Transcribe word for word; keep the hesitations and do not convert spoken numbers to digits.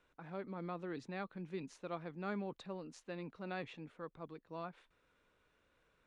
I hope my mother is now convinced that I have no more talents than inclination for a public life.